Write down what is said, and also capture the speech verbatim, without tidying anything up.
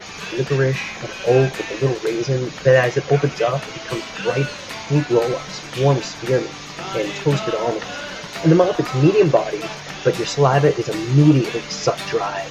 licorice, kind of oak with a little raisin. Then as it opens up, it becomes bright pink roll-ups, warm spearmint, and toasted almonds. And the mouth is medium bodied, but your saliva is immediately sucked dry.